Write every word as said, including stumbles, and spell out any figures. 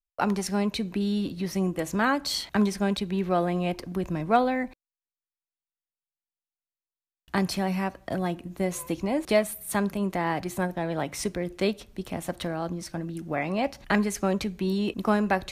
I'm just going to be using this much. I'm just going to be rolling it with my roller until I have like this thickness, just something that is not gonna be like super thick, because after all I'm just gonna be wearing it. I'm just going to be going back